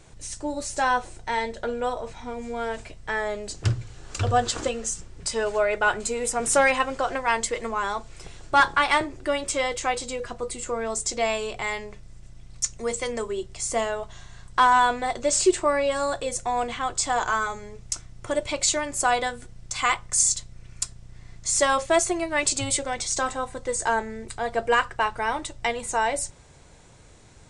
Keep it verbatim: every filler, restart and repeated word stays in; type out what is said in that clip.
school stuff and a lot of homework and a bunch of things to worry about and do, so I'm sorry I haven't gotten around to it in a while. But I am going to try to do a couple tutorials today and within the week. So um, this tutorial is on how to um, put a picture inside of text. So first thing you're going to do is you're going to start off with this um, like a black background, any size.